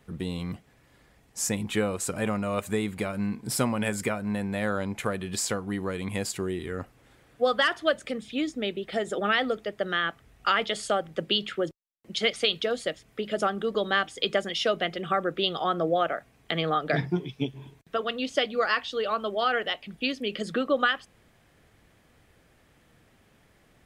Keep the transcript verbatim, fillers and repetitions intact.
being Saint Joe. So I don't know if they've gotten, someone has gotten in there and tried to just start rewriting history or. Well, that's what's confused me, because when I looked at the map, I just saw that the beach was Saint Joseph, because on Google Maps, it doesn't show Benton Harbor being on the water any longer. But when you said you were actually on the water, that confused me, because Google Maps